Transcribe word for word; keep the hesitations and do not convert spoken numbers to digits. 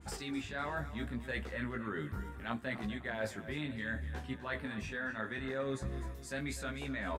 Steamy shower, you can thank Edwin Root. And I'm thanking you guys for being here. Keep liking and sharing our videos. Send me some emails.